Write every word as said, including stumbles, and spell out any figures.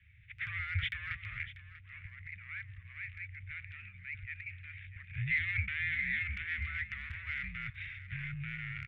Trying to start a fight. Well, I mean, I I think that that doesn't make any sense. You and Dave, you and Dave McDonald and uh, and. Uh,